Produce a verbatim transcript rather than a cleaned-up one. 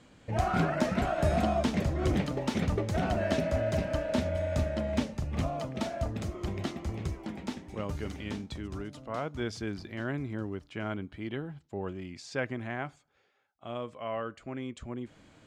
Welcome into Roots Pod. This is Aaron here with John and Peter for the second half of our twenty twenty